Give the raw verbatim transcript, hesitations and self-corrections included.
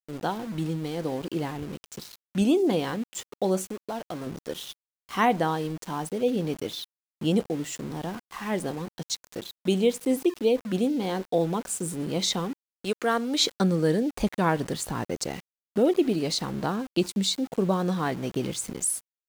aslında bilinmeye doğru ilerlemektir. Bilinmeyen tüm olasılıklar alanıdır. Her daim taze ve yenidir. Yeni oluşumlara her zaman açıktır. Belirsizlik ve bilinmeyen olmaksızın yaşam, yıpranmış anıların tekrarıdır sadece. Böyle bir yaşamda geçmişin kurbanı haline gelirsiniz.